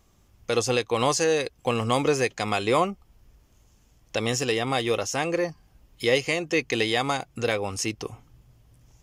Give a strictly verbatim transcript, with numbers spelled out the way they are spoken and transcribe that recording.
pero se le conoce con los nombres de camaleón, también se le llama llorasangre y hay gente que le llama dragoncito.